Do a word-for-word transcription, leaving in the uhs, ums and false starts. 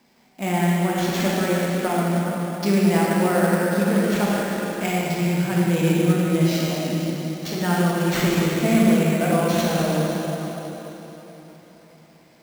And once you separate from doing that work, you really suffer, and you kind of made it your mission to not only save your family, but also